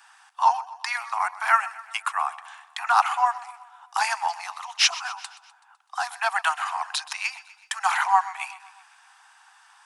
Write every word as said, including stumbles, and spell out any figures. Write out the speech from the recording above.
"Oh, dear Lord Baron," he cried, "do not harm me. I am only a little child. I have never done harm to thee. Do not harm me."